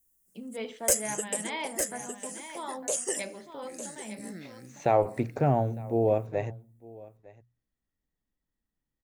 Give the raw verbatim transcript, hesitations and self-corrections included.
Em vez de fazer a maionese, fazer um salpicão, que é gostoso também. Salpicão, boa, verdade.